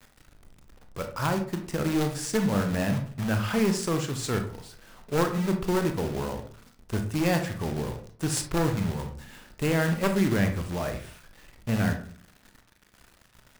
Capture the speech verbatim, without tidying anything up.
But I could tell you of similar men in the highest social circles, or in the political world, the theatrical world, the sporting world. They are in every rank of life, and are